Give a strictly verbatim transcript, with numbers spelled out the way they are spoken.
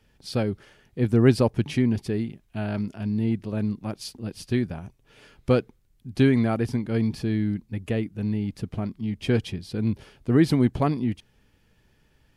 So if there is opportunity um, and need, then let's let's do that. But doing that isn't going to negate the need to plant new churches. And the reason we plant new